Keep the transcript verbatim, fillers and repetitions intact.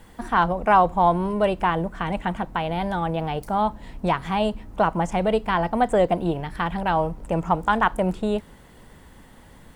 ค่ะพวกเราพร้อมบริการลูกค้าในครั้งถัดไปแน่นอนยังไงก็อยากให้กลับมาใช้บริการแล้วก็มาเจอกันอีกนะคะทั้งเราเตรียมพร้อมต้อนรับเต็มที่